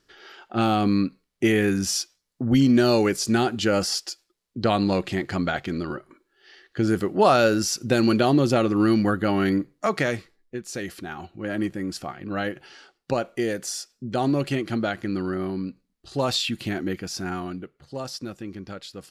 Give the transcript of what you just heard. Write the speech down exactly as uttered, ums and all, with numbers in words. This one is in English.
um, is we know it's not just Don Lowe can't come back in the room. Because if it was, then when Don Lowe's out of the room, we're going, okay, it's safe now. Anything's fine, right? But it's Don Lowe can't come back in the room. Plus, you can't make a sound. Plus, nothing can touch the